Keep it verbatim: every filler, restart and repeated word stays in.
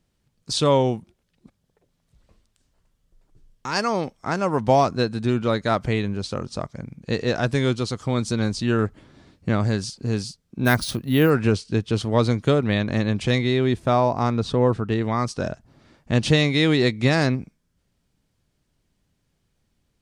So I don't. I never bought that the dude like got paid and just started sucking. It, it, I think it was just a coincidence. You're, you know, his his next year just it just wasn't good, man. And and Changeli fell on the sword for Dave Wannstedt, and Changeli again.